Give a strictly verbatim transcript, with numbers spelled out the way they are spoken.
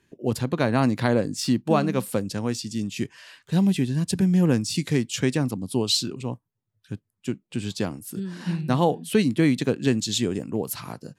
我才不敢让你开冷气，不然那个粉尘会吸进去、嗯、可他们觉得他这边没有冷气可以吹，这样怎么做事？我说就就就是这样子、嗯、然后所以你对于这个认知是有点落差的。